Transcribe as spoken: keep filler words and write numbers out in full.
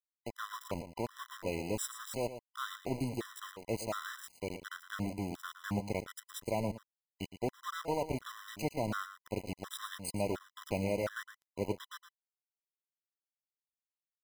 stranu bola pri čakaní proti smeru seniora, lebo